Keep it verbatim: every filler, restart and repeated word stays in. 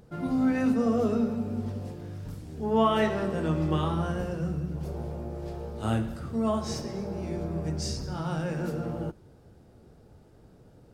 River wider than a mile, I'm crossing you in style.